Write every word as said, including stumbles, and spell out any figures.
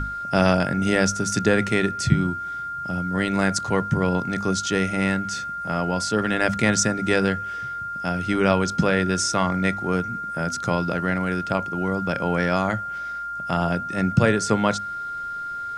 uh, and he asked us to dedicate it to uh, Marine Lance Corporal Nicholas J. Hand. Uh, while serving in Afghanistan together, uh, he would always play this song, Nick would. Uh, it's called I Ran Away to the Top of the World by O A R, uh, and played it so much